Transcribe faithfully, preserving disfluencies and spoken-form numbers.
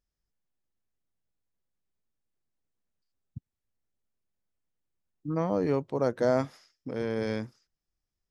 No, yo por acá, eh,